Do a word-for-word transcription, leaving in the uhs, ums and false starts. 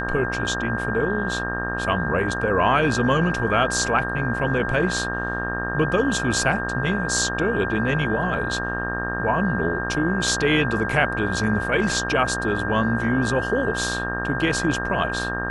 purchased infidels. Some raised their eyes a moment without slackening from their pace, but those who sat ne'er stirred in any wise. One or two stared the captives in the face, just as one views a horse to guess his price.